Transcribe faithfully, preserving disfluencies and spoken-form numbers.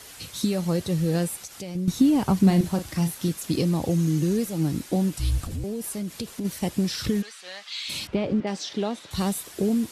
hier heute hörst. Denn hier auf meinem Podcast geht es wie immer um Lösungen, um den großen, dicken, fetten Schlüssel, der in das Schloss passt, um